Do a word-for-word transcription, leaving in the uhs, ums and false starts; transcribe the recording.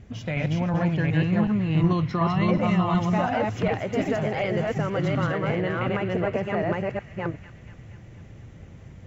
Stage. You want to write your name, a little drawing on the launch pad? Yeah, it just doesn't end. It's so much fun. And then my kid, like I said, my